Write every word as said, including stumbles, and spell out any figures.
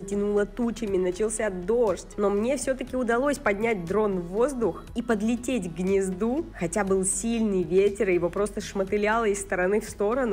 Тянуло тучами, начался дождь, но мне все-таки удалось поднять дрон в воздух и подлететь к гнезду, хотя был сильный ветер, и его просто шматыляло из стороны в сторону.